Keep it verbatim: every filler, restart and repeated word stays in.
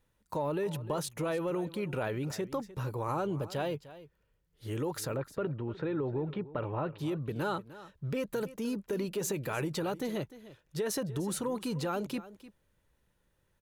College बस ड्राइवरों की ड्राइविंग से तो भगवान बचाए। ये लोग सड़क पर दूसरे लोगों की परवाह किए बिना बेतरतीब तरीके से गाड़ी चलाते हैं, जैसे दूसरों की जान की